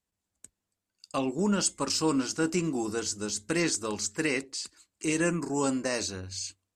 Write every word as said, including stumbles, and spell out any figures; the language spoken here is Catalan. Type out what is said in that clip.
Algunes persones detingudes després dels trets eren ruandeses.